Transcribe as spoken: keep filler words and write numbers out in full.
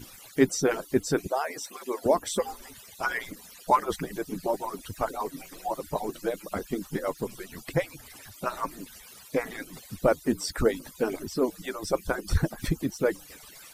It's a, it's a nice little rock song. I honestly didn't bother to find out more about them. I think they are from the U K. Um, and, but it's great. Uh, so, you know, sometimes I think it's like